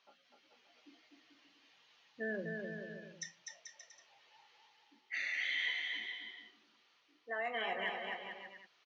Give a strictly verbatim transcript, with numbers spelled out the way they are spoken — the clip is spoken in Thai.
อืมแล้วยังไงเนี่ย